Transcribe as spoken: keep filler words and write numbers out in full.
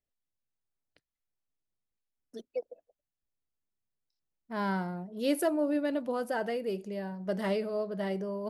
हाँ, ये सब मूवी मैंने बहुत ज्यादा ही देख लिया, बधाई हो बधाई दो।